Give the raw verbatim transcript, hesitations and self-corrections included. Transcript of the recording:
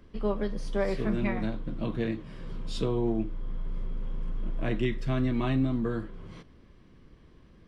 Go over the story so from then here. What happened? Okay, so I gave Tanya my number.